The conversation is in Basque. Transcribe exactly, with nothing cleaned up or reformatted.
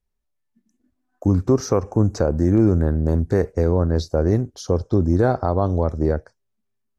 Kultur sorkuntza dirudunen menpe egon ez dadin sortu dira abangoardiak.